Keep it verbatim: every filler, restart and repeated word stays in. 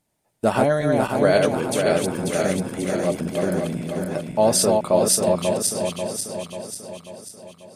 The hiring of graduates rather than training people up internally also caused tensions.